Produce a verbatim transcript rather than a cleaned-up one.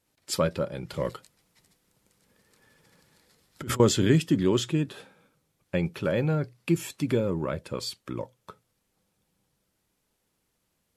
Zweiter Eintrag. Bevor es richtig losgeht, ein kleiner, giftiger Writers-Block.